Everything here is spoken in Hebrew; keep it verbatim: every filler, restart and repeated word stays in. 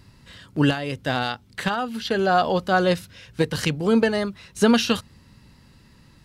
אולי את הקו של האות א' ואת החיבורים ביניהם, זה מה ש...